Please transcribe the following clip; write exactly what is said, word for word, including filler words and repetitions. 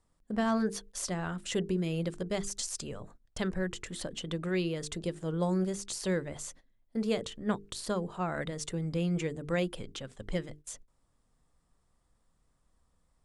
The balance staff should be made of the best steel, tempered to such a degree as to give the longest service, and yet not so hard as to endanger the breakage of the pivots.